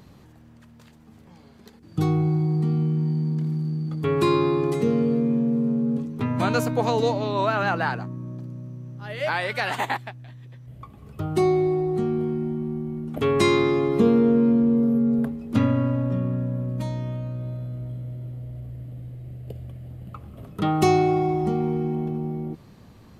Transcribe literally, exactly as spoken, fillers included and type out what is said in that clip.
Manda essa porra louca. Aê, Aê, cara.